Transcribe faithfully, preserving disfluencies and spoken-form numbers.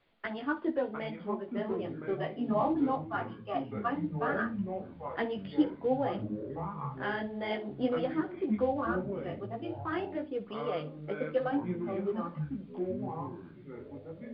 And you have to build mental resilience so that, you know, all the knockbacks you get, you bounce back and you keep going. And, um, you know, you have to go after it with every fibre of your being, as if your life depended on it.